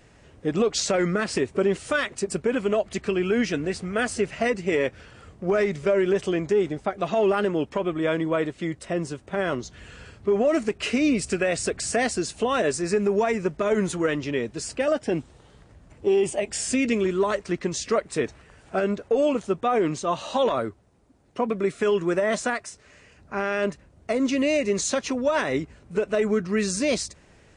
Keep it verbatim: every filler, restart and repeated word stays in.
It looks so massive, but in fact it's a bit of an optical illusion. This massive head here weighed very little indeed. In fact, the whole animal probably only weighed a few tens of pounds. But one of the keys to their success as flyers is in the way the bones were engineered. The skeleton is exceedingly lightly constructed, and all of the bones are hollow, probably filled with air sacs, and engineered in such a way that they would resist